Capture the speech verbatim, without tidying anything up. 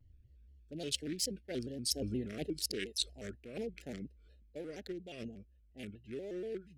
The most recent presidents of the United States are Donald Trump, Barack Obama, and George